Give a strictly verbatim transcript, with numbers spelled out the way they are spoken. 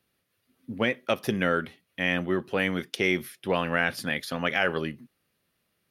went up to Nerd, and we were playing with cave dwelling rat snakes. So I'm like, I really